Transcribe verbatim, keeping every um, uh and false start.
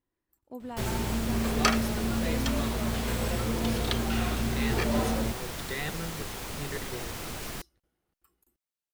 अब्ला